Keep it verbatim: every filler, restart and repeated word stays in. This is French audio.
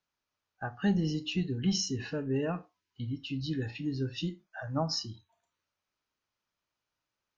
Après des études au lycée Faber, il étudie la philosophie à Nancy.